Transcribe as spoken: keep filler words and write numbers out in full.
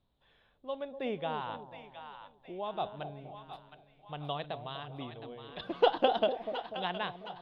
โรแมนติกอ่ะกูว่าแบบมันมันน้อยแต่มากดีนะเว้ยงั้นอ่ะ